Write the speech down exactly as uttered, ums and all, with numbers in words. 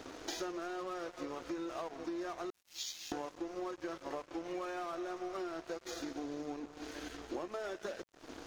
السماوات وفي الأرض يعلم سركم وجهركم ويعلم ما تكسبون وما تأتي